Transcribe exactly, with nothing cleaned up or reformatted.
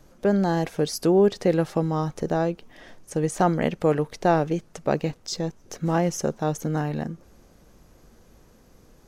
Gruppen er for stor til å få mat i dag, så vi samler på lukta av hvitt bagettkjøtt, mais og Thousand Island.